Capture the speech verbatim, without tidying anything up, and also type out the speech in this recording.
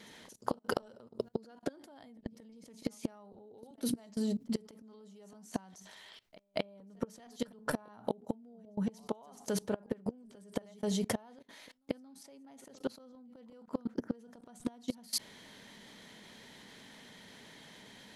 usar tanto a inteligência artificial ou outros métodos de, de tecnologia avançados é, no processo de educar ou como respostas para perguntas e tarefas de casa, eu não sei mais se as pessoas vão perder a capacidade de raciocínio.